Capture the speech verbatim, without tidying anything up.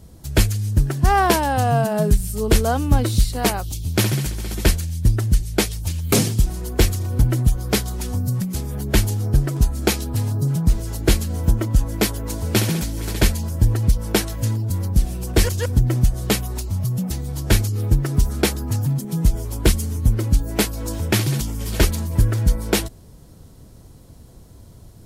ها ظلام الشاب.